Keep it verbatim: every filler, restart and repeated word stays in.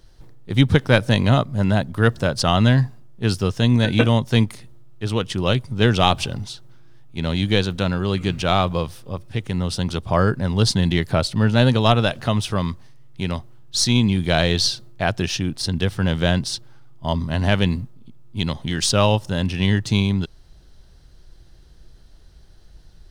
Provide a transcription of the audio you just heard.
if you pick that thing up and that grip that's on there is the thing that you don't think is what you like, there's options. You know, you guys have done a really good job of of picking those things apart and listening to your customers. And I think a lot of that comes from, you know, seeing you guys at the shoots and different events, um, and having, you know, yourself, the engineer team,